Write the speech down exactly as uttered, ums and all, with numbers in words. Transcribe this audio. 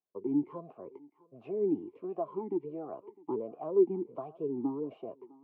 In comfort, journey through the heart of Europe on an elegant Viking longship.